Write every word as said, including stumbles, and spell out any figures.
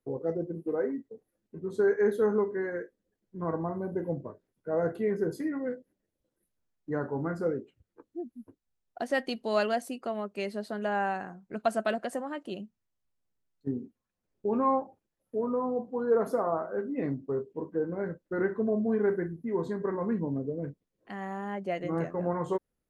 aguacate trituradito. Entonces, eso es lo que normalmente comparto. Cada quien se sirve y a comer se ha dicho. O sea, tipo algo así como que esos son la, los pasapalos que hacemos aquí. Sí. Uno, uno pudiera, o sea, es bien, pues, porque no es, pero es como muy repetitivo, siempre lo mismo, ¿me entiendes? Ah, ya te No es entiendo. como nosotros